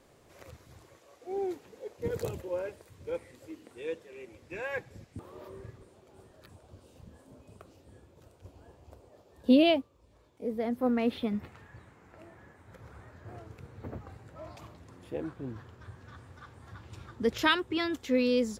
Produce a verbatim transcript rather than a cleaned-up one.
Oeh, okay, well, boys. Look, you see the dirt already. Dirt! Here is the information. Champion. The champion trees